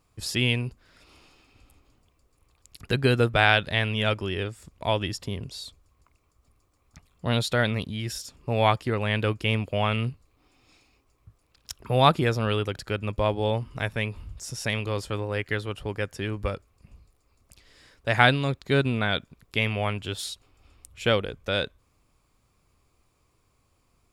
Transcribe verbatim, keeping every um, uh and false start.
We've seen the good, the bad, and the ugly of all these teams. We're going to start in the East. Milwaukee, Orlando, game one. Milwaukee hasn't really looked good in the bubble. I think it's the same goes for the Lakers, which we'll get to, but they hadn't looked good, and that game one just showed it, that